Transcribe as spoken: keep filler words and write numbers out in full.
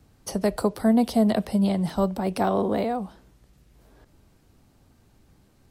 to the Copernican opinion held by Galileo.